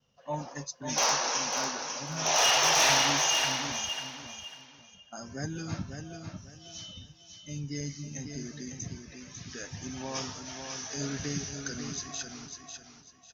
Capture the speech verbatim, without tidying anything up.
Own experiences and I value, value, value, engaging activities that involve, involve everyday conversation.